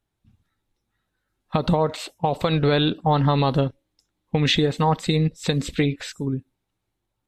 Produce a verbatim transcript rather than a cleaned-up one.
Her thoughts often dwell on her mother, whom she has not seen since pre-school.